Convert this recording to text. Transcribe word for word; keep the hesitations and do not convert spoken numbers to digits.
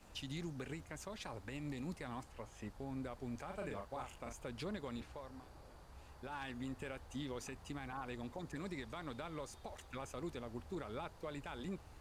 C D Rubrica Social, benvenuti alla nostra seconda puntata della quarta stagione con il format live interattivo settimanale con contenuti che vanno dallo sport, la salute, la cultura, l'attualità,